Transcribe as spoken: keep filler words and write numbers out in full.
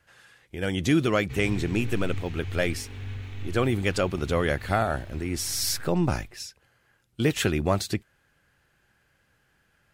You know, and you do the right things, you meet them in a public place, you don't even get to open the door of your car, and these scumbags literally want to